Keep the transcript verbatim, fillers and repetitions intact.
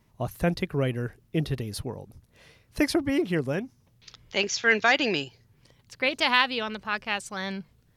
authentic writer in today's world. Thanks for being here, Lynn. Thanks for inviting me. It's great to have you on the podcast, Lynn.